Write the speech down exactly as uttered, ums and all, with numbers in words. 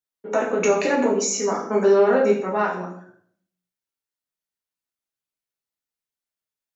Il parco giochi era buonissima, non vedo l'ora di provarla.